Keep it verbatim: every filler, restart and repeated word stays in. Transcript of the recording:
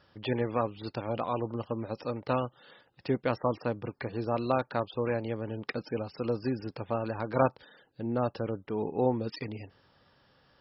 جنيفا بزتحد عالم لخمحت أنت إثيوبيا صالصة برك حزالة كاب سوريان يمن قصيلة سلازي زتفالي هاجرات النا تردو او مسئنين